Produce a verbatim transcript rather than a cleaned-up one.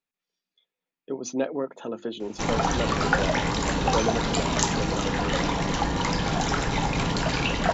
It was network television's first medical drama, for limited time.